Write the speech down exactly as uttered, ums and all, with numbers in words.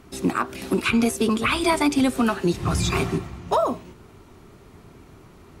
ab und kann deswegen leider sein Telefon noch nicht ausschalten. Oh!